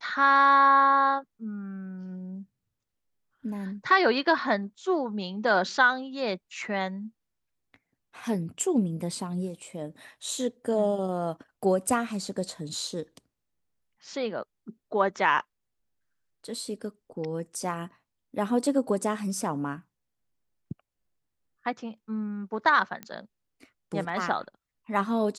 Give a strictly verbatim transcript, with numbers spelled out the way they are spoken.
它，嗯，难，它有一个很著名的商业圈。很著名的商业圈，是嗯，个国家还是个城市？是一个国家。这是一个国家，然后这个国家很小吗？还挺，嗯，不大，反正也不大。蛮小的。然后